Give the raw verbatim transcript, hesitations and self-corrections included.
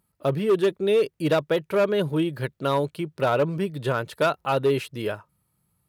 अभियोजक ने इरापेट्रा में हुई घटनाओं की प्रारंभिक जाँच का आदेश दिया।